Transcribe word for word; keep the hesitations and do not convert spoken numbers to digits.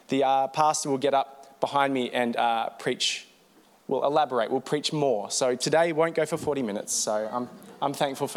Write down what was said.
the uh, pastor will get up behind me and uh, preach. We'll elaborate, we'll preach more. So today won't go for forty minutes, so I'm, I'm thankful for